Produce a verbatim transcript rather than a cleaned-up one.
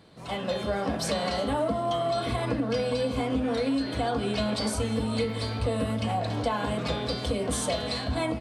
And the grown-up said, oh, Henry, Henry Kelly, don't you see you could have died? But the kid said, Henry.